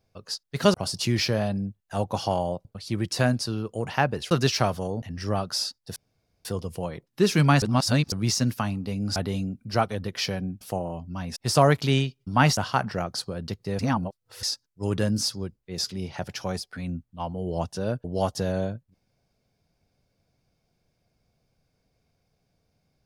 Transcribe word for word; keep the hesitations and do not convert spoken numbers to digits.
Because of prostitution, alcohol, he returned to old habits of this travel and drugs to fill the void. This reminds us of the recent findings regarding drug addiction for mice. Historically, mice, the hard drugs, were addictive. Rodents would basically have a choice between normal water, water,